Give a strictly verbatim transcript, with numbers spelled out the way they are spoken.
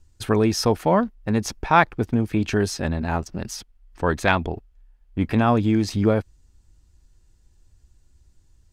released so far, and it's packed with new features and enhancements. For example, you can now use U E F